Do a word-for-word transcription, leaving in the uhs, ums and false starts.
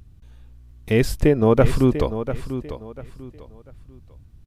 Este no da fruto.